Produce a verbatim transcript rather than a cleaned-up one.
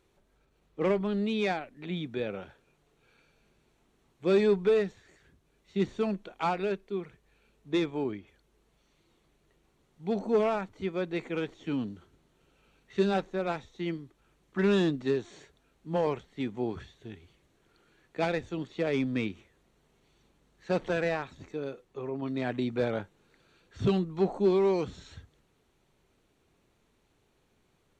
România liberă. Vă iubesc și sunt alături de voi. Bucurați-vă de Crăciun și în același timp plângeți morții voștri, care sunt și ai mei. Să trăiască România liberă. Sunt bucuros